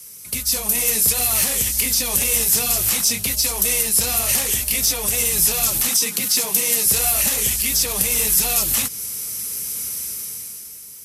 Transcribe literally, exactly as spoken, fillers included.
Get your hands up, hey. Get your hands up, get your, get your hands up, hey. Get your hands up, get your, get your hands up, hey. Get your hands up. Get